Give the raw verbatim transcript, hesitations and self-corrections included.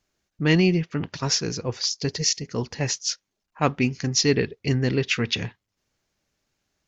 Many different classes of statistical tests have been considered in the literature.